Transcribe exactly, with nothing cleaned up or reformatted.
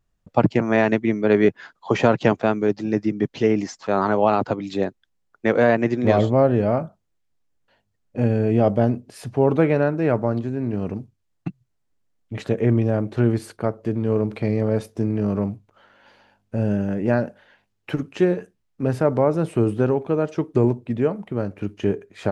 yaparken veya ne bileyim böyle bir koşarken falan böyle dinlediğim bir playlist falan hani bana atabileceğin. Ne, veya ne Var dinliyorsun? var ya. Ee, ya ben sporda genelde yabancı dinliyorum. İşte Eminem, Travis Scott dinliyorum, Kanye West dinliyorum. Ee, yani Türkçe mesela bazen sözlere o kadar çok dalıp gidiyorum ki ben Türkçe